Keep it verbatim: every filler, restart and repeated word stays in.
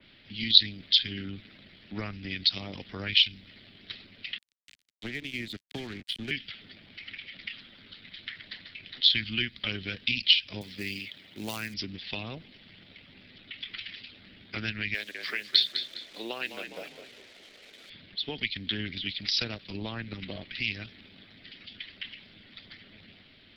using to run the entire operation. We're going to use a for each loop to loop over each of the lines in the file, and then we're going to print a line number. So what we can do is we can set up a line number up here,